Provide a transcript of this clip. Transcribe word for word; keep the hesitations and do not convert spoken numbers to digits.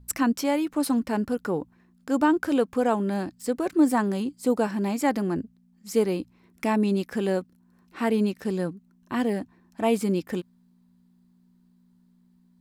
राजखान्थियारि फसंथानफोरखौ गोबां खोलोबफोरावनो जोबोद मोजाङै जौगाहोनाय जादोंमोन, जेरै गामिनि खोलोब, हारिनि खोलोब आरो रायजोनि खोलोब।